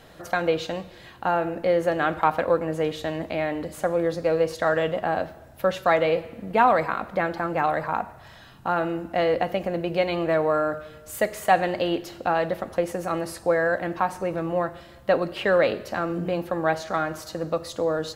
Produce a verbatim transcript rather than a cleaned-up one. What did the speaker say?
Foundation um, is a nonprofit organization, and several years ago they started uh, First Friday Gallery Hop, downtown Gallery Hop. Um, I think in the beginning there were six, seven, eight uh, different places on the square, and possibly even more, that would curate, um, being from restaurants to the bookstores.